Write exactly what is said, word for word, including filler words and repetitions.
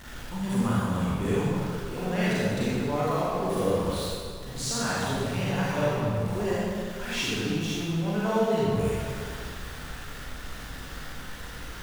Only for my money, Bill. The old man's gonna take the water off both of us. Besides, with the hand I held when we quit, I should have each you one and all anyway.